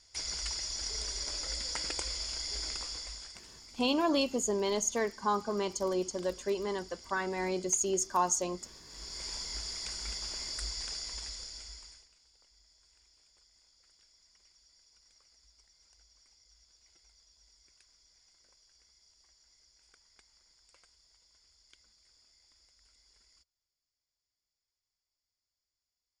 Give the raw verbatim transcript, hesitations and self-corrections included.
Pain relief is administered concomitantly to the treatment of the primary disease-causing